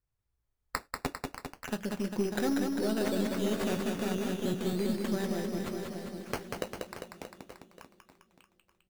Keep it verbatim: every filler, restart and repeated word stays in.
Akakaikuru kamwe wabaga nikareeta abantu